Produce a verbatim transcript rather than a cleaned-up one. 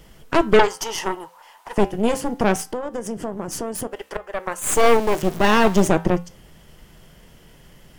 a dois de junho. Prefeito Nilson traz todas as informações sobre programação, novidades, atrativos.